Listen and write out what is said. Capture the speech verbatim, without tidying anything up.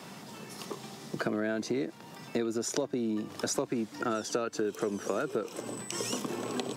We'll come around here. It was a sloppy, a sloppy uh, start to problem five, but